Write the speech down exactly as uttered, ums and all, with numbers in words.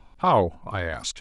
"How?" I asked.